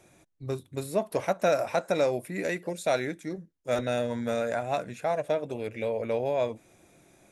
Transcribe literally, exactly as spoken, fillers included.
بز- بالظبط. وحتى حتى لو في اي كورس على اليوتيوب، انا ما- مش هعرف اخده غير لو لو هو